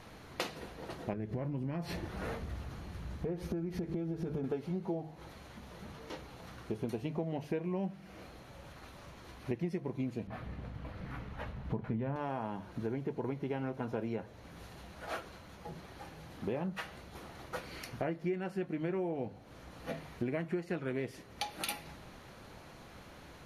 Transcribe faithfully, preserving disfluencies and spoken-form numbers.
adecuarnos más. Este dice que es de setenta y cinco. setenta y cinco, vamos a hacerlo de quince por quince. Porque ya de veinte por veinte ya no alcanzaría. Vean. Hay quien hace primero el gancho este al revés.